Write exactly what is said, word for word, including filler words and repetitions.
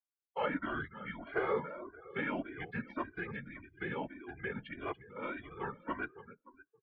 Either you have failed, you did something and you failed in managing up, uh, you learned from it,